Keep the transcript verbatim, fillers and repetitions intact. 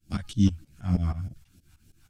aqui a